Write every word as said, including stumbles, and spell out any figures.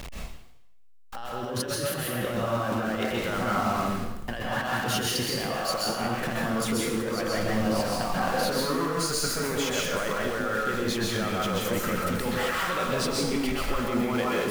Uh, well, there's definitely fighting going on on my right, um, and I don't have the shift six out, so I'm kind of on this really good right now. So remember, this is the thing with shift, right, where it is your job to fake it. If you don't have it, that doesn't mean you can't one v one it.